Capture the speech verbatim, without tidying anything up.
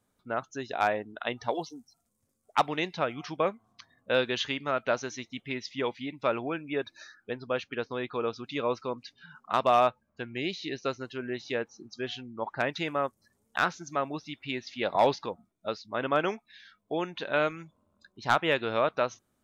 fünfundachtzig, ein tausend Abonnenter YouTuber, äh, geschrieben hat, dass er sich die P S vier auf jeden Fall holen wird, wenn zum Beispiel das neue Call of Duty rauskommt. Aber für mich ist das natürlich jetzt inzwischen noch kein Thema. Erstens mal muss die P S vier rauskommen. Das ist meine Meinung. Und ähm, ich habe ja gehört, dass